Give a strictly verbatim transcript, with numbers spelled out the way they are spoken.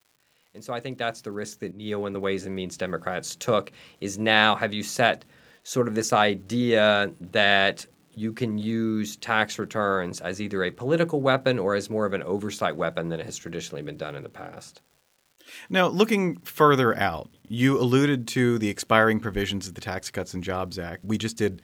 And so I think that's the risk that Neal and the Ways and Means Democrats took, is now have you set sort of this idea that you can use tax returns as either a political weapon or as more of an oversight weapon than it has traditionally been done in the past. Now, looking further out, you alluded to the expiring provisions of the Tax Cuts and Jobs Act. We just did